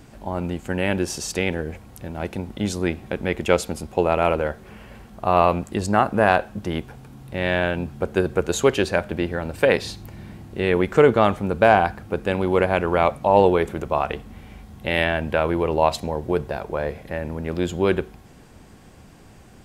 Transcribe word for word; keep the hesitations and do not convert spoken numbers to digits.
on the Fernandez sustainer, and I can easily make adjustments and pull that out of there, um, is not that deep, and but the but the switches have to be here on the face. Yeah, we could have gone from the back, but then we would have had to route all the way through the body, and uh, we would have lost more wood that way. And when you lose wood